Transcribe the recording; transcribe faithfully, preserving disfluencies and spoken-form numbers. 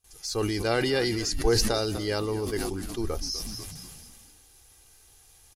Solidaria y dispuesta al diálogo de culturas.